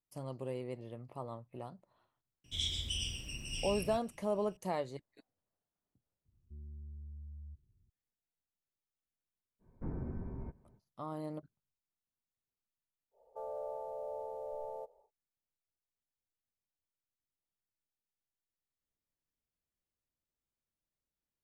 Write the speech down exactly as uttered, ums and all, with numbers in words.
sana burayı veririm falan filan. O yüzden kalabalık tercih. Aynen.